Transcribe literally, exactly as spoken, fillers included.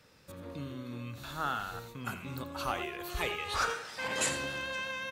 Mm, ha, mm, no, hayır, hayır.